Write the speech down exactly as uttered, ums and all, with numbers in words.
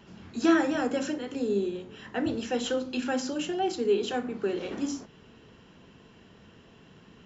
yeah yeah definitely I mean if I show if I socialise with the H R people at least